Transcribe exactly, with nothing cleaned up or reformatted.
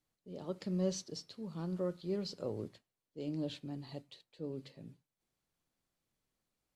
The alchemist is two hundred years old, the Englishman had told him.